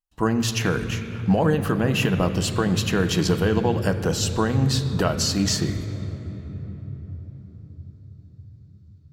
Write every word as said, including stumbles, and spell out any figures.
Springs Church. More information about the Springs Church is available at the springs dot c c.